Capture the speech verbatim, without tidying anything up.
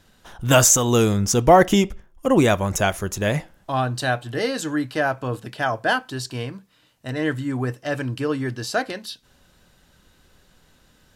The Saloon. So, Barkeep, what do we have on tap for today? On tap today is a recap of the Cal Baptist game, an interview with Evan Gilliard the second,